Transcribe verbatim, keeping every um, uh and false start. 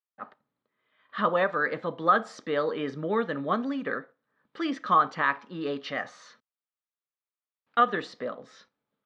However, if a blood spill is more than one liter, please contact E H S. Other spills.